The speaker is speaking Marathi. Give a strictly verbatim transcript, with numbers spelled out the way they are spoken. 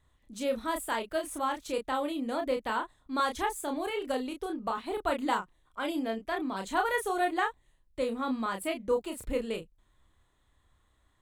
जेव्हा सायकलस्वार चेतावणी न देता माझ्या समोरील गल्लीतून बाहेर पडला आणि नंतर माझ्यावरच ओरडला तेव्हा माझे डोकेच फिरले.